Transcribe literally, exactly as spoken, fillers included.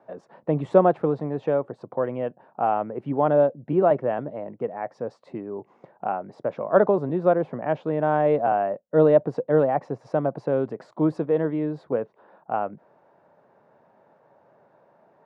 Thank you so much for listening to the show, for supporting it. Um, if you want to be like them and get access to um, special articles and newsletters from Ashley and I, uh, early episode, early access to some episodes, exclusive interviews with um,